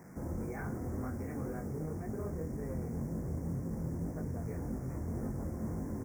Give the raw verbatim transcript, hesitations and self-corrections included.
y ya mantiene con los metros desde esta habitación.